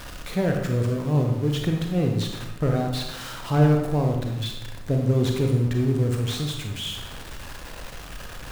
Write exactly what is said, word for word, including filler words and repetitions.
character of her own, which contains, perhaps, higher qualities than those given to either of her sisters.